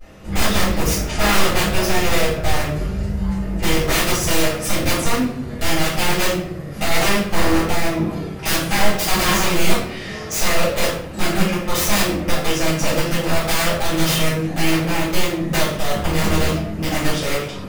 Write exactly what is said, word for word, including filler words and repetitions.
represented about a mission and again that the community never served.